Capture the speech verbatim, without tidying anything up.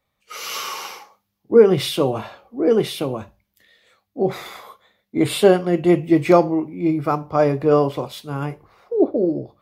Really sore, really sore. Oof, you certainly did your job, you vampire girls, last night. Ooh.